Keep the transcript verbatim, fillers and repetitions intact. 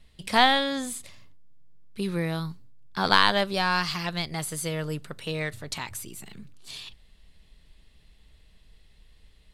Because, be real, a lot of y'all haven't necessarily prepared for tax season.